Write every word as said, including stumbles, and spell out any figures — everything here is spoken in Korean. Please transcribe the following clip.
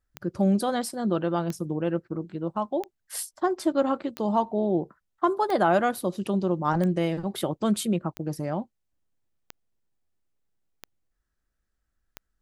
그 동전을 쓰는 노래방에서 노래를 부르기도 하고 산책을 하기도 하고 한 번에 나열할 수 없을 정도로 많은데 혹시 어떤 취미 갖고 계세요?